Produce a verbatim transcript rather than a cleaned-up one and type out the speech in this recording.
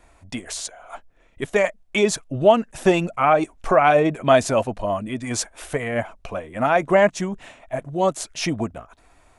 Dear sir, if there is one thing I pride myself upon, it is fair play, and I grant you at once she would not.